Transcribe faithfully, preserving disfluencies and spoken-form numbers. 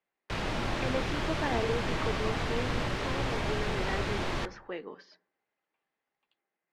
El equipo paralímpico bosnio no obtuvo ninguna medalla en estos Juegos.